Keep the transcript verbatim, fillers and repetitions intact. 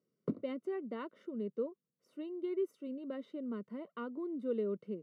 প্যাঁচার ডাক শুনে তো শ্রীঙ্গেরি শ্রীনিবাসের মাথায় আগুন জ্বলে ওঠে।